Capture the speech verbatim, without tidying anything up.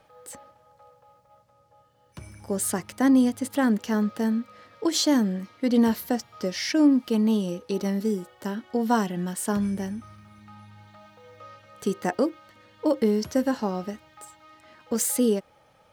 Gå sakta ner till strandkanten och känn hur dina fötter sjunker ner i den vita och varma sanden. Titta upp och ut över havet och se